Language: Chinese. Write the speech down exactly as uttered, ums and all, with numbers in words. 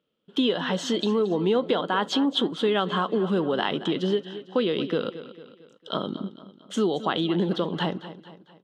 idea， 还是因为我没有表达清楚，所以让他误会我的 idea， 就是会有一个嗯自我怀疑的那个状态。